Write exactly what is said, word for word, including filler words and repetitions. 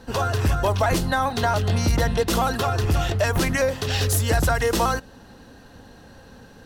But right now, not me, then they call. Every day, see us how they ball.